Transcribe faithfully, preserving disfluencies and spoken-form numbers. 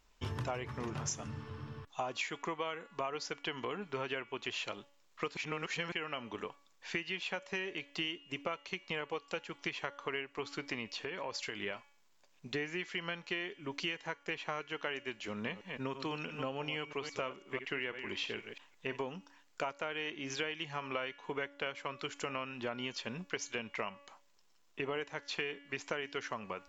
তারেক নুরুল হাসান। আজ শুক্রবার বারো সেপ্টেম্বর দু হাজার পঁচিশ সাল। প্রথম শিরোনামগুলো। ফিজির সাথে একটি দ্বিপাক্ষিক নিরাপত্তা চুক্তি স্বাক্ষরের প্রস্তুতি নিচ্ছে অস্ট্রেলিয়া। ডেজি ফ্রিম্যানকে লুকিয়ে থাকতে সাহায্যকারীদের জন্য নতুন নমনীয় প্রস্তাব ভিক্টোরিয়া পুলিশের। এবং কাতারে ইসরায়েলি হামলায় খুব একটা সন্তুষ্ট নন জানিয়েছেন প্রেসিডেন্ট ট্রাম্প। এবারে থাকছে বিস্তারিত সংবাদ।